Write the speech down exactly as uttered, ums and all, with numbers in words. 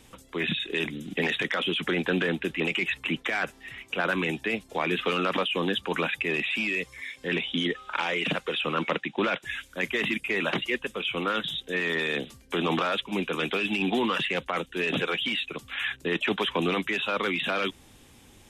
pues el, en este caso el superintendente tiene que explicar claramente cuáles fueron las razones por las que decide elegir a esa persona en particular. Hay que decir que de las siete personas eh, pues nombradas como interventores, ninguno hacía parte de ese registro. De hecho, pues cuando uno empieza a revisar